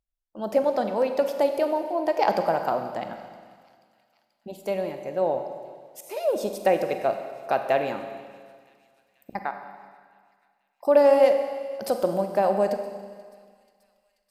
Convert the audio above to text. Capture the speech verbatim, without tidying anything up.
もう手元に置いときたいって思う本だけ後から買うみたいなにしてるんやけど、線引きたい時とかってあるやん。なんかこれちょっともう一回覚えと